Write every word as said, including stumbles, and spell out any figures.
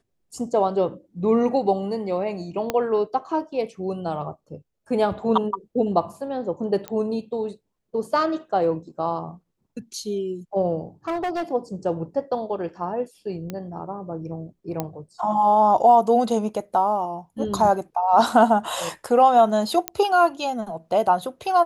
진짜 완전 놀고 먹는 여행 이런 걸로 딱 하기에 좋은 나라 같아. 그냥 돈, 돈 막 쓰면서. 근데 돈이 또, 또 싸니까 여기가. 그치. 어, 한국에서 진짜 못했던 거를 다 할 수 있는 나라? 막 이런, 이런 거지. 아, 와, 너무 재밌겠다. 꼭 음. 가야겠다. 어, 그러면은 쇼핑하기에는 어때? 난 쇼핑하는